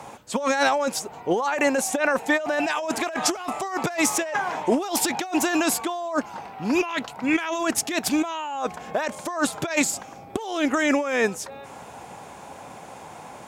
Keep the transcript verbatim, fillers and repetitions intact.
Swung on, that one's light into center field, and that one's gonna drop for a base hit. Wilson comes in to score. Mike Malowitz gets mobbed at first base. Bowling Green wins.